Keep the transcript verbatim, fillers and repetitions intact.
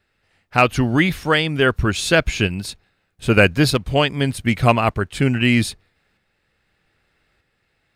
how to reframe their perceptions so that disappointments become opportunities